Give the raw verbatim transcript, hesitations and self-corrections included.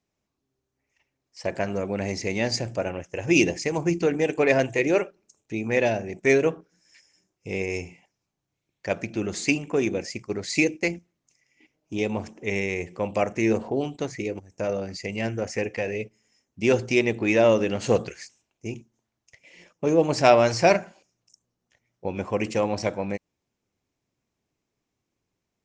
sacando algunas enseñanzas para nuestras vidas. Hemos visto el miércoles anterior, primera de Pedro, eh, capítulo cinco y versículo siete, y hemos eh, compartido juntos y hemos estado enseñando acerca de Dios tiene cuidado de nosotros, ¿sí? Hoy vamos a avanzar, o mejor dicho, vamos a comenzar